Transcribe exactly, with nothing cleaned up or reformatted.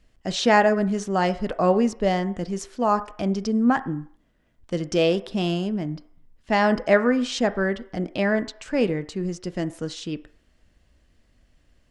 A shadow in his life had always been that his flock ended in mutton, that a day came and found every shepherd an errant traitor to his defenseless sheep.